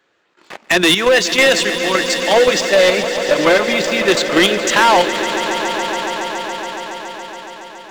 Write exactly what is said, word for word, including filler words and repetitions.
And the U S G S reports always say that wherever you see this green tout,